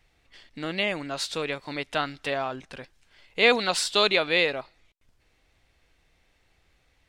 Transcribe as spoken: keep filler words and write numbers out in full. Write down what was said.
Non è una storia come tante altre, è una storia vera.